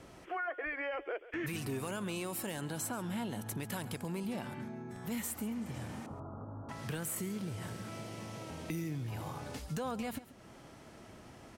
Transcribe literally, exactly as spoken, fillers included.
Vill du vara med och förändra samhället med tanke på miljön? Västindien, Brasilien, Umeå. Dagliga